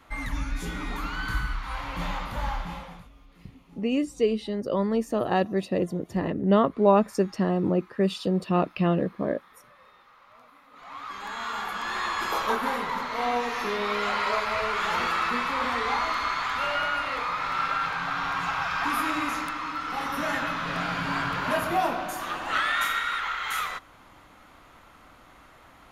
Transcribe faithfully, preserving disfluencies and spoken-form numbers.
These stations only sell advertisement time, not blocks of time like Christian talk counterparts.